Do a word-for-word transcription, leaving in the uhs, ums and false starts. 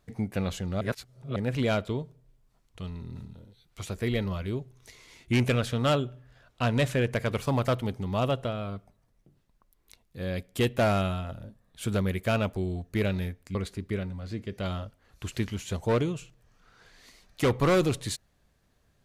International για τα γενέθλιά του, τον, προς τα τέλη Ιανουαρίου. Η International ανέφερε τα κατορθώματά του με την ομάδα, τα, ε, και τα Σουνταμερικάνα που πήρανε, πήρανε μαζί και τα, τους τίτλους τους εγχώριους. Και ο πρόεδρος της